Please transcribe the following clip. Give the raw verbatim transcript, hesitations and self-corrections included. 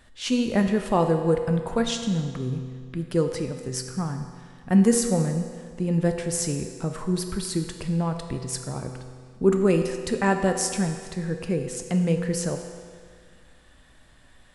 She and her father would unquestionably be guilty of this crime, and this woman, the inveteracy of whose pursuit cannot be described, would wait to add that strength to her case and make herself